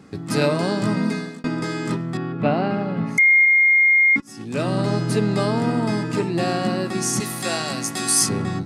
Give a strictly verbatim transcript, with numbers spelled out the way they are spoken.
Le temps passe si lentement que la vie s'efface doucement.